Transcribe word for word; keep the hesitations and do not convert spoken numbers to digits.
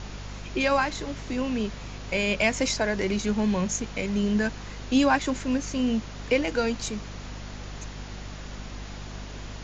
E eu acho um filme, é, essa história deles de romance é linda. E eu acho um filme, assim, elegante.